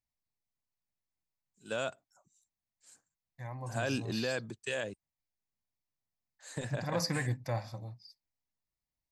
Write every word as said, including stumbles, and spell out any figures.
لا. يا عم ما هل تهزرش. اللاعب بتاعي انت خلاص كده جبتها خلاص.